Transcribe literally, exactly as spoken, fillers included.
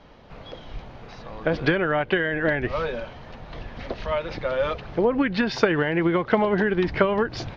That's good. Dinner right there, ain't it, Randy? Oh yeah. We'll fry this guy up. And what did we just say, Randy? We gonna come over here to these culverts?